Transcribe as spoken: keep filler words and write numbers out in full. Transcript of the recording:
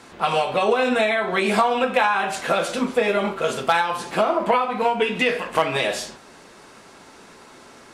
I'm going to go in there, rehome the guides, custom fit them, because the valves that come are probably going to be different from this.